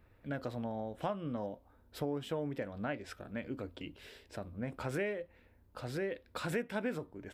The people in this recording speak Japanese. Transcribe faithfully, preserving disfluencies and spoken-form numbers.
なんかそのファンの総称みたいなのはないですからね、宇垣さんのね、風、風、風食べ族です。